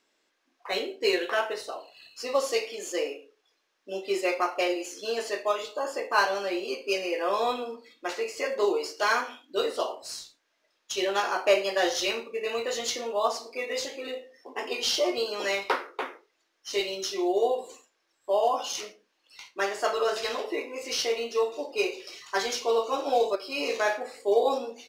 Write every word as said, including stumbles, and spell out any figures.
Pé inteiro, tá, pessoal? Se você quiser, não quiser com a pelezinha, você pode estar separando aí, peneirando, mas tem que ser dois, tá? Dois ovos. Tirando a, a pelinha da gema, porque tem muita gente que não gosta, porque deixa aquele, aquele cheirinho, né? Cheirinho de ovo, forte. Mas essa broazinha não fica com esse cheirinho de ovo, porque a gente colocando o ovo aqui, vai pro forno,